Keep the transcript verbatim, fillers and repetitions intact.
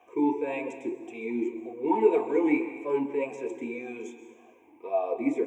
cool things to, to use. One of the really fun things is to use, uh, these are